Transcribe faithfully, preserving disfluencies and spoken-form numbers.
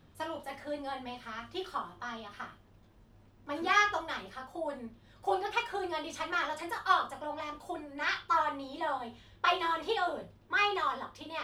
สรุปจะคืนเงินไหมคะที่ขอไปอะค่ะมันยากตรงไหนคะคุณคุณก็แค่คืนเงินดิฉันมาแล้วฉันจะออกจากโรงแรมคุณณตอนนี้เลยไปนอนที่อื่นไม่นอนหรอกที่เนี่ย